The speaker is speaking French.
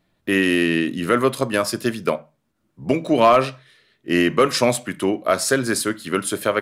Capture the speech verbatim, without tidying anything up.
Et ils veulent votre bien, c'est évident. Bon courage et bonne chance plutôt à celles et ceux qui veulent se faire vacciner.